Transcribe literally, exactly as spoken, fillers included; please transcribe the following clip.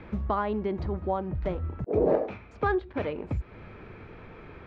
bind into one thing. Sponge puddings.